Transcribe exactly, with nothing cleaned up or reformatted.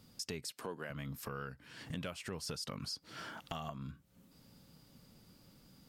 stakes programming for industrial systems. Um,